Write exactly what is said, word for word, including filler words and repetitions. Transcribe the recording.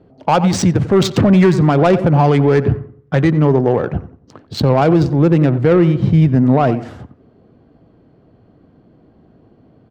Obviously, the first twenty years of my life in Hollywood, I didn't know the Lord. So I was living a very heathen life.